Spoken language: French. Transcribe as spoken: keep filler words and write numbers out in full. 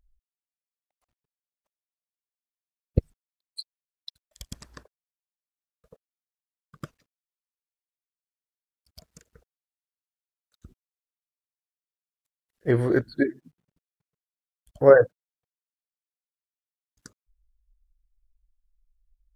Et vous, et- ouais,